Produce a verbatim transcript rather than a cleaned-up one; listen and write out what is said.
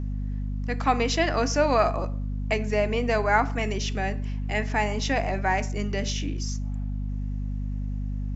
The commission also will examine the wealth management and financial advice industries.